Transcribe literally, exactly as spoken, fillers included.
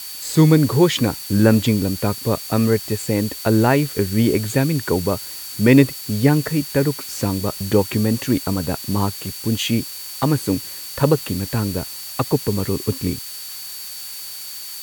ꯁꯨꯃꯟ ꯘꯣꯁꯅ ꯂꯝꯖꯤꯡ ꯂꯝꯇꯥꯛꯄ ꯑꯃꯔꯇ꯭ꯌ ꯁꯦꯟ ꯑꯦ ꯂꯥꯏꯐ ꯔꯤꯑꯦꯛꯖꯥꯃꯤꯟ ꯀꯧꯕ ꯃꯤꯅꯤꯠ ꯌꯥꯡꯈꯩ ꯇꯔꯨꯛ ꯁꯥꯡꯕ ꯗꯣꯀꯨꯃꯦꯟꯇꯔꯤ ꯑꯃꯗ ꯃꯍꯥꯛꯀꯤ ꯄꯨꯟꯁꯤ ꯑꯃꯁꯨꯡ ꯊꯕꯛꯀꯤ ꯃꯇꯥꯡꯗ ꯑꯀꯨꯞꯄ ꯃꯔꯣꯜ ꯎꯠꯂꯤ꯫